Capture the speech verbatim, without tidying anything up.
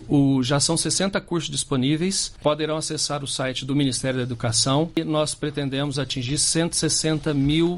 O, já são sessenta cursos disponíveis, poderão acessar o site do Ministério da Educação e nós pretendemos atingir cento e sessenta mil